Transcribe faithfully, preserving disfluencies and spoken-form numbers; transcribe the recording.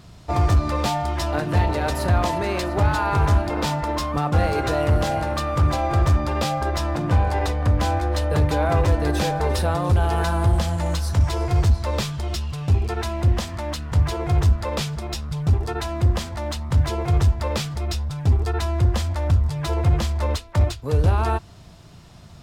And then you tell me why, my baby, the girl with the triple tone eyes. Well, I